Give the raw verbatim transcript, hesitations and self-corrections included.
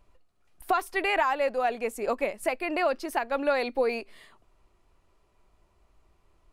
first day రాలేదు అలిగేసి, okay second day వచ్చి సగంలో వెళ్ళిపోయి